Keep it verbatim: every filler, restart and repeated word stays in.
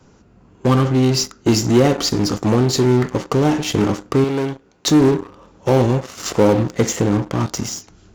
One of these is the absence of monitoring of collection of payment to or from external parties.